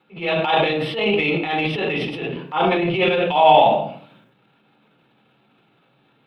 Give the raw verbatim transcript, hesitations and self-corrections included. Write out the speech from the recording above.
Yeah, I've been saving, and he said this, he said, I'm going to give it all.